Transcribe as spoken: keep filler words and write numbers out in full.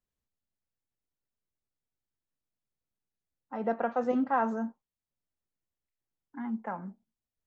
Aí dá para fazer em casa. Ah, então.